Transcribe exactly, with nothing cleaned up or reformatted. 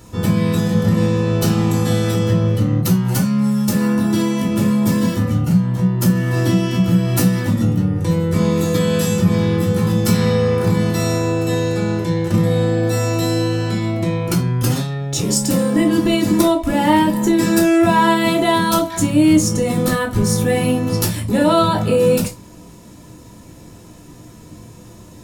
Just a little bit more breath to ride out this day might be strange. No, it